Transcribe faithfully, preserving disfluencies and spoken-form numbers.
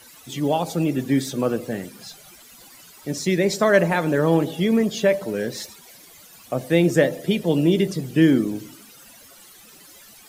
is you also need to do some other things. And see, they started having their own human checklist of things that people needed to do